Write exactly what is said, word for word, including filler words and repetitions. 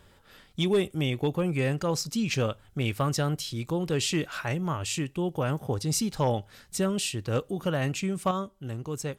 一位美国官员告诉记者，美方将提供的是海马式多管火箭系统，将使得乌克兰军方能够在